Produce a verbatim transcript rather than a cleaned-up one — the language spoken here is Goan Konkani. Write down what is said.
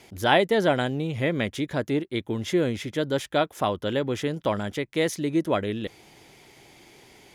जायत्या जाणांनी हे मॅचीखातीर एकुणशे अयंशीच्या दशकाक फावतले भशेन तोंडाचे केंस लेगीत वाडयल्ले.